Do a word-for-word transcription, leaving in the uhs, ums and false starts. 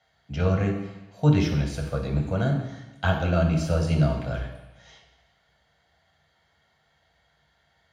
جار خودشون استفاده میکنن، عقلانی سازی نام داره.